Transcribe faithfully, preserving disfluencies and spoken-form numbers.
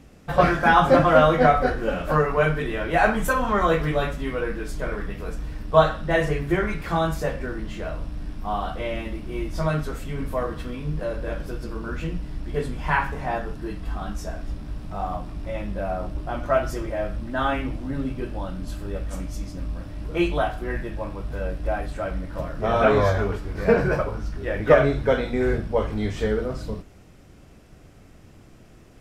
one hundred thousand dollar helicopter yeah. for a web video. Yeah, I mean, some of them are like we like to do, but they're just kind of ridiculous. But that is a very concept-driven show. Uh, and it, sometimes they're few and far between uh, the episodes of Immersion because we have to have a good concept. Um, and uh, I'm proud to say we have nine really good ones for the upcoming season of Immersion. Eight left. We already did one with the guys driving the car. Yeah, uh, that, yeah. Was, that was good. Yeah. That was good. Yeah, you got, yeah. Any, got any new, what can you share with us? What